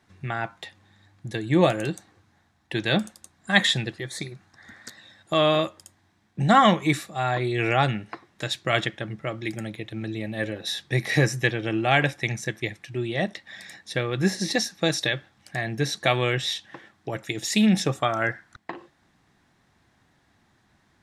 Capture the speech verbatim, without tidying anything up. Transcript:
mapped the U R L to the action that we have seen. Uh, now if I run this project, I'm probably going to get a million errors because there are a lot of things that we have to do yet. So this is just the first step, and this covers what we have seen so far.